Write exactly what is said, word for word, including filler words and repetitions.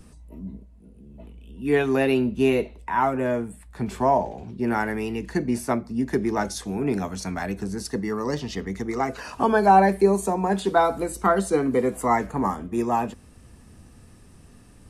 you're letting get out of control. You know what I mean? It could be something, you could be like swooning over somebody, because this could be a relationship. It could be like, oh my God, I feel so much about this person. But it's like, come on, be logical.